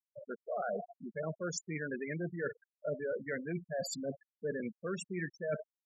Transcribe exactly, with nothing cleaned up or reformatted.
chapter five. You found First Peter, and at the end of your of your, your New Testament, that in First Peter chapter